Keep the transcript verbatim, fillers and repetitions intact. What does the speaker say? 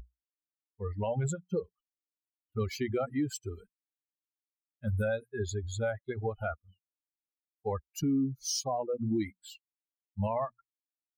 for as long as it took, till she got used to it. And that is exactly what happened. For two solid weeks, Mark